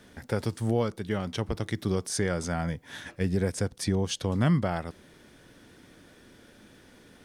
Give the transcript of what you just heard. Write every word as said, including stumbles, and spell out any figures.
Tehát ott volt egy olyan csapat, aki tudott szélzálni egy recepcióstól. Nem bár